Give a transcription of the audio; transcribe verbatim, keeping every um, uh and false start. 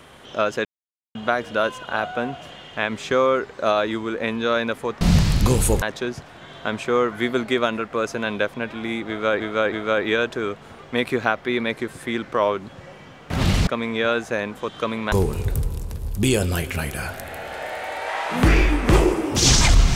uh, setbacks does happen. I'm sure uh, you will enjoy in the fourth Go for matches. I'm sure we will give one hundred percent, and definitely we were, we were, we were here to make you happy, make you feel proud. Coming years and forthcoming matches. Gold. Be a Knight Rider.